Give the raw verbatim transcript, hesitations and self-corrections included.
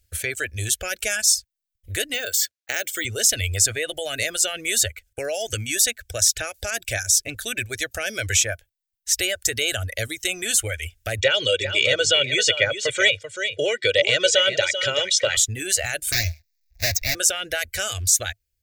Favorite news podcasts? Good news. Ad-free listening is available on Amazon Music for all the music plus top podcasts included with your Prime membership. Stay up to date on everything newsworthy by downloading Download the Amazon, the Amazon Music, Music app, Music for, free. app for free or go to amazon dot com slash news ad free. That's amazon dot com slash